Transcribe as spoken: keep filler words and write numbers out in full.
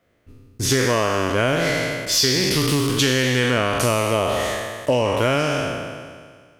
Zebaniler seni tutup cehenneme atarlar. Orada